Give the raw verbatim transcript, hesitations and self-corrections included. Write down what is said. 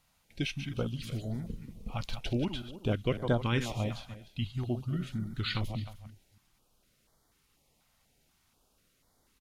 Überlieferungen hat Thoth, der Gott der Weisheit, die Hieroglyphen geschaffen.